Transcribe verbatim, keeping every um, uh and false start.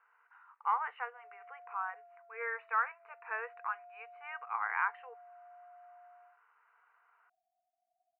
All at Struggling Beautifully Pod. We're starting to post on YouTube our actual